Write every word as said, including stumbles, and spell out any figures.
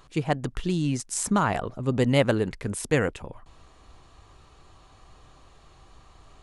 She had the pleased smile of a benevolent conspirator.